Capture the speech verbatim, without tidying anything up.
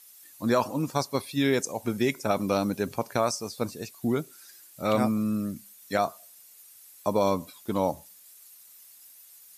und ja auch unfassbar viel jetzt auch bewegt haben da mit dem Podcast. Das fand ich echt cool. Ähm, ja. ja, aber genau.